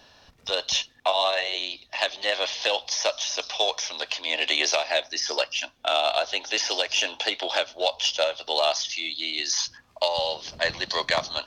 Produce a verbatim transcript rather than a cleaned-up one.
that I have never felt such support from the community as I have this election. Uh, I think this election, people have watched over the last few years of a Liberal government